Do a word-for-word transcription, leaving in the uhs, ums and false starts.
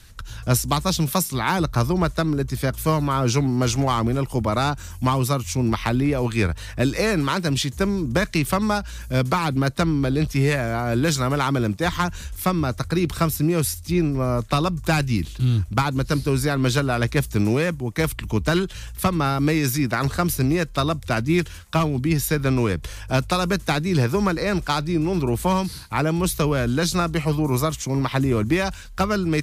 سبعطاش مفصل عالق هذوما تم الاتفاق فيهم مع مجموعه من الخبراء مع وزاره الشؤون المحليه وغيرها. الان معناتها مش يتم باقي فما بعد ما تم الانتهاء اللجنه من العمل نتاعها فما تقريبا خمسمائة وستين طلب تعديل م. بعد ما تم توزيع المجله على كافه النواب وكافه الكتل فما ما يزيد عن خمسمائة طلب تعديل قاموا به الساده النواب. الطلبات التعديل هذوما الان قاعدين ننظروا فيهم على مستوى اللجنه بحضور وزاره الشؤون المحليه والبيئه قبل ما